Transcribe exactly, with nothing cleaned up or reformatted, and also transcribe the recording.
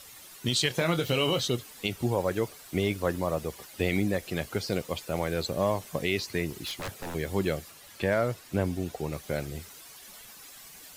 Nincs értelme, de felolvasod? Én puha vagyok, még vagy maradok. De én mindenkinek köszönök, aztán majd ez a alfa észlény is megtanulja, hogyan kell nem bunkónak lenni.